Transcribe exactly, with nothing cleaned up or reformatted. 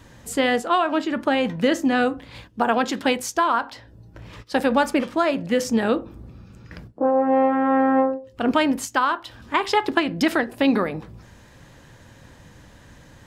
It says, oh, I want you to play this note, but I want you to play it stopped. So if it wants me to play this note, but I'm playing it stopped, I actually have to play a different fingering.